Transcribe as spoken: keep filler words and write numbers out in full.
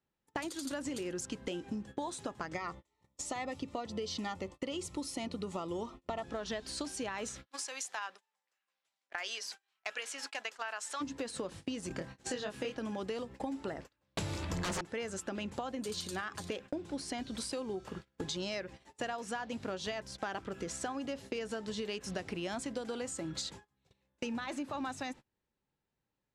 Está entre os brasileiros que têm imposto a pagar? Saiba que pode destinar até três por cento do valor para projetos sociais no seu estado. Para isso, é preciso que a declaração de pessoa física seja feita no modelo completo. As empresas também podem destinar até um por cento do seu lucro. O dinheiro será usado em projetos para a proteção e defesa dos direitos da criança e do adolescente. Tem mais informações